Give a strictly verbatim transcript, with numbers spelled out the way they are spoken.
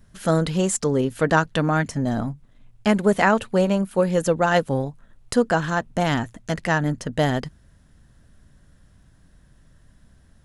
phoned hastily for Doctor Martineau, and without waiting for his arrival, took a hot bath and got into bed.